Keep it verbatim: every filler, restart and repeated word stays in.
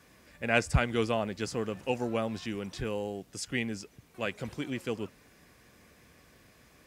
And as time goes on, it just sort of overwhelms you until the screen is like completely filled with